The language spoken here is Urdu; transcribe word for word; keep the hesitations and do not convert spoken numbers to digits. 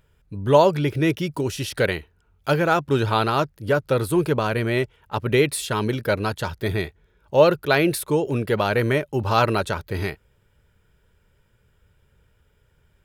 بلاگ لکھنے کی کوشش کریں اگر آپ رجحانات یا طرزوں کے بارے میں اپ ڈیٹس شامل کرنا چاہتے ہیں اور کلائنٹس کو ان کے بارے میں ابھارنا چاہتے ہیں۔